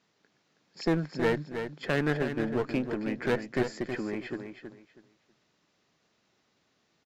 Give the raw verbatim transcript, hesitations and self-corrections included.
Since then, China has been working to redress this situation.